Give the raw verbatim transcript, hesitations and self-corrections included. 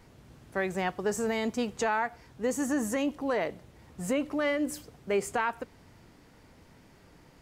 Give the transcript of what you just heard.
For example, this is an antique jar. This is a zinc lid. Zinc lids, they stop the